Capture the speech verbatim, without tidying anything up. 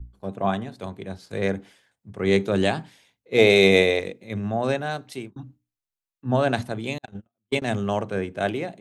cuatro años, tengo que ir a hacer un proyecto allá. Eh, en Módena, sí, Módena está bien, bien al norte de Italia.